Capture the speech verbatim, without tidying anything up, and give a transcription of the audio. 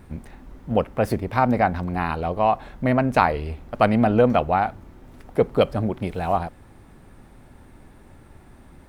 หมดประสิทธิภาพในการทำงานแล้วก็ไม่มั่นใจตอนนี้มันเริ่มแบบว่าเกือบเกือบจะหงุดหงิดแล้วครับ